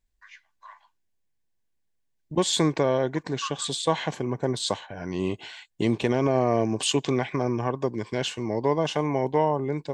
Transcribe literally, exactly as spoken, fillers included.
بص، انت جيت للشخص الصح في المكان الصح يعني. يمكن انا مبسوط ان احنا النهارده بنتناقش في الموضوع ده عشان الموضوع اللي انت